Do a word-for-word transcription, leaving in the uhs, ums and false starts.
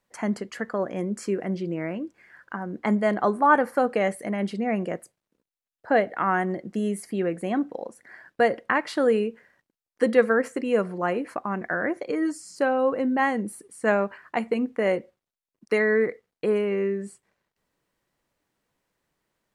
tend to trickle into engineering. Um, and then a lot of focus in engineering gets put on these few examples. But actually, the diversity of life on Earth is so immense. So I think that there is